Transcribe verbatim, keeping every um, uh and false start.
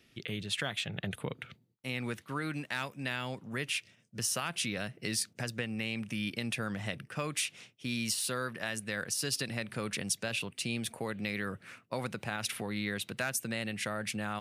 a distraction, end quote. And with Gruden out now, Rich Bisaccia is has been named the interim head coach. He served as their assistant head coach and special teams coordinator over the past four years, but that's the man in charge now.